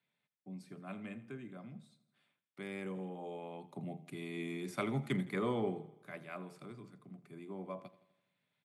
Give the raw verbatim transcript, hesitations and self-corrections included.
funcionalmente, digamos, pero como que es algo que me quedo callado, ¿sabes? O sea, como que digo, va a pasar.